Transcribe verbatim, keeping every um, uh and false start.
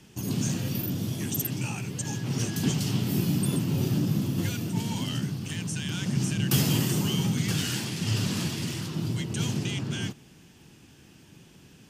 Guess you're not a total bitch. Good for. Can't say I considered you a pro either. We don't need back.